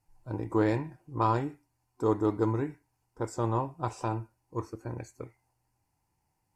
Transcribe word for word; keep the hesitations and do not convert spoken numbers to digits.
Ynni gwên, Mai, dod o Gymru, personol, allan, wrth y ffenestr.